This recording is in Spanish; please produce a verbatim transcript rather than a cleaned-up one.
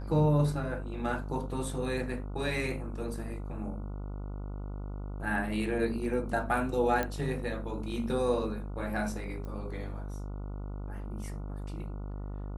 cosas y más costoso es después, entonces es como nada, ir, ir tapando baches de a poquito, después hace que todo quede más, más liso, más clean.